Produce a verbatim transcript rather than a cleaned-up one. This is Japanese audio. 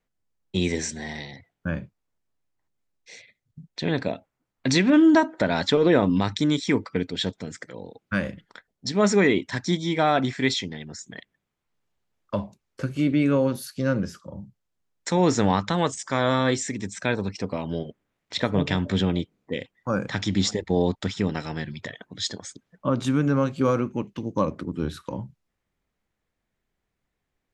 いいですね。はい。ちなみになんか、自分だったらちょうど今薪に火をかけるとおっしゃったんですけど、はい。自分はすごい焚き木がリフレッシュになりますね。あ、焚き火がお好きなんですか？そうですね、もう頭使いすぎて疲れた時とかはもう近くのキャンプ場に行ってはい。焚き火してぼーっと火を眺めるみたいなことしてますね。あ、自分で薪割るとこからってことですか？